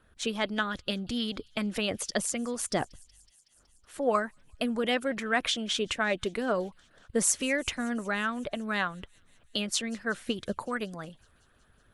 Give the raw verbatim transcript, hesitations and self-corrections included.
She had not, indeed, advanced a single step. For, in whatever direction she tried to go, the sphere turned round and round, answering her feet accordingly.